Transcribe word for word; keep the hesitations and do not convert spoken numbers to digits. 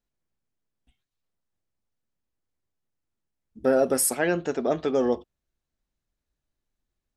ب- بس حاجة انت تبقى انت جربت.